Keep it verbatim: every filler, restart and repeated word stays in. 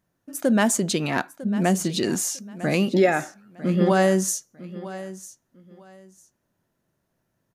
It's the messaging app, the messages, right? Yeah. Mm-hmm. Was, mm-hmm. was, was,